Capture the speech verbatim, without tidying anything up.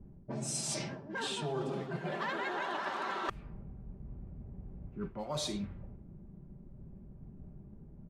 Sort of. You're bossy.